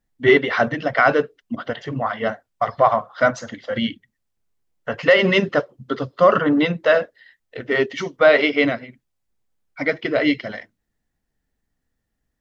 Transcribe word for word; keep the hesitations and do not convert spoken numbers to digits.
بإيه؟ بيحدد لك عدد محترفين معين، أربعة خمسة في الفريق. فتلاقي إن أنت بتضطر إن أنت ت- تشوف بقى إيه هنا هنا حاجات كده أي كلام.